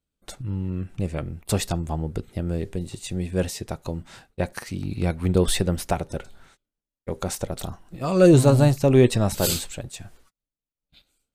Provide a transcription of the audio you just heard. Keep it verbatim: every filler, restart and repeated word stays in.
nie wiem, coś tam wam obetniemy i będziecie mieć wersję taką jak, jak Windows siedem Starter, Castrata, ale już zainstalujecie na starym sprzęcie.